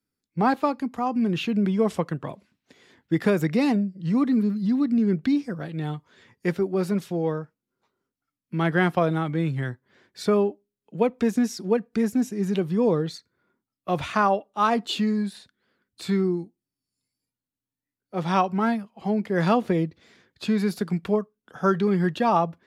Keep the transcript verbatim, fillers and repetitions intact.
My fucking problem, and it shouldn't be your fucking problem. Because again, you wouldn't you wouldn't even be here right now if it wasn't for my grandfather not being here. So what business what business is it of yours of how I choose to of how my home care health aide chooses to comport her doing her job